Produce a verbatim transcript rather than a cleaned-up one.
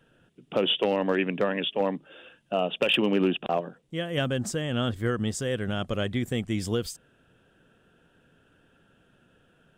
post-storm or even during a storm, uh, especially when we lose power. Yeah, yeah, I've been saying, I don't know if you heard me say it or not, but I do think these lifts